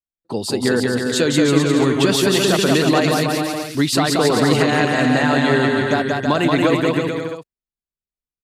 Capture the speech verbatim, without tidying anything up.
So you're, you're, so you, you were just finished up a midlife recycle or rehab, and now you're, you've got money to go. go, go, go.